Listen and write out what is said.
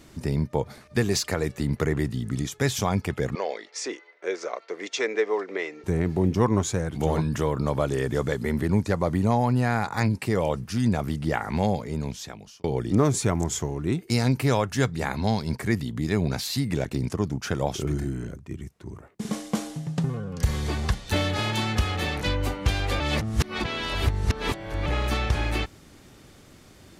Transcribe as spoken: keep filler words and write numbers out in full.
tempo delle scalette imprevedibili, spesso anche per noi. Sì, esatto, vicendevolmente. Buongiorno Sergio. Buongiorno Valerio. Beh, benvenuti a Babilonia. Anche oggi navighiamo e non siamo soli. Non siamo soli. E anche oggi abbiamo, incredibile, una sigla che introduce l'ospite. Uh, addirittura.